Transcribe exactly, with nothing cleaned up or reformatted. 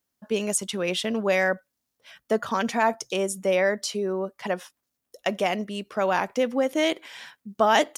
being a situation where the contract is there to kind of, again, be proactive with it, but